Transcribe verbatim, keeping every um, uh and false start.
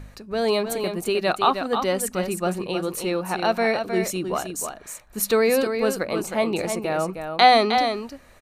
William, William to get the data, the data off of the off disk, but he wasn't able to. However, However Lucy, Lucy was. was. The story, the story was written was ten years ago, ago and... and